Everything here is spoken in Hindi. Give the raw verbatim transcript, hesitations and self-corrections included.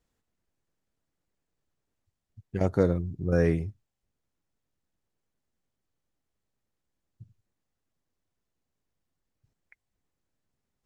क्या करा भाई।